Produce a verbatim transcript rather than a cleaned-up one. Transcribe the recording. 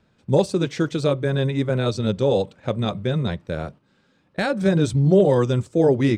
Most of the churches I've been in, even as an adult, have not been like that. Advent is more than four weeks.